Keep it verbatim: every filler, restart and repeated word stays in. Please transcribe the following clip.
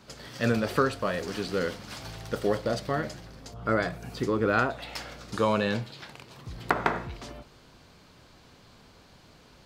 And then the first bite, which is the, the fourth best part. All right, take a look at that. Going in.